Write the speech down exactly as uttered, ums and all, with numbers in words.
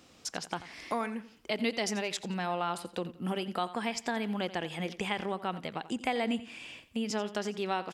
raskasta. On. Et nyt esimerkiksi kun me ollaan astuttu Norin kanssa kahdestaan, niin mun ei tarvitse hänelle tehdä ruokaa, mä teen vaan itselleni. Niin se on ollut tosi kivaa,